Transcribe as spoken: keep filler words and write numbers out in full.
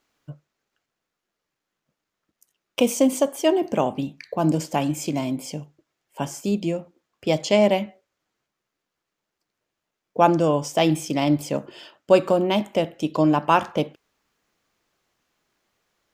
Che sensazione provi quando stai in silenzio? Fastidio? Piacere? Quando stai in silenzio puoi connetterti con la parte